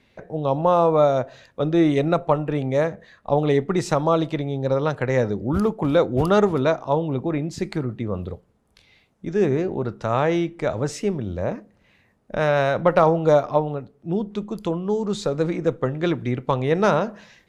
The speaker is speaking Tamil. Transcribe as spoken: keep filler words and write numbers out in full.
உங்கள் அம்மாவை வந்து என்ன பண்ணுறீங்க, அவங்கள எப்படி சமாளிக்கிறீங்கிறதெல்லாம் கிடையாது. உள்ளுக்குள்ளே உணர்வில் அவங்களுக்கு ஒரு இன்செக்யூரிட்டி வந்துடும். இது ஒரு தாய்க்கு அவசியம் இல்லை. பட் அவங்க அவங்க நூற்றுக்கு தொண்ணூறு சதவீத பெண்கள் இப்படி இருப்பாங்க. ஏன்னா